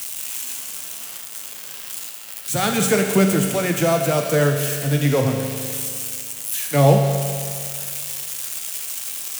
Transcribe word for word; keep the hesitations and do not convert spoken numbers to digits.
So I'm just going to quit. There's plenty of jobs out there, and then you go hungry. No.